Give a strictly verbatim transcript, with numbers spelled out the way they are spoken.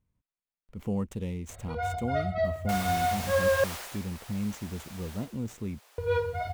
Before today's top story, a former Manhattan High School student claims he was relentlessly